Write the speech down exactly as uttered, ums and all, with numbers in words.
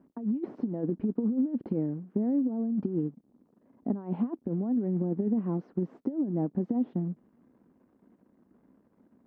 I used to know the people who lived here very well indeed, and I have been wondering whether the house was still in their possession.